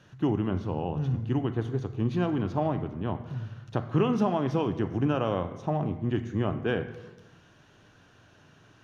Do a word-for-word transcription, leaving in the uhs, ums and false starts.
오르면서 지금 음. 기록을 계속해서 갱신하고 있는 상황이거든요. 음. 자, 그런 상황에서 이제 우리나라 상황이 굉장히 중요한데